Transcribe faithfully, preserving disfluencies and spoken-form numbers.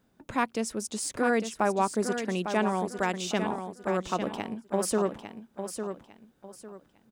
Practice was discouraged by Walker's Attorney General, Brad Schimmel, a Republican, also Republican.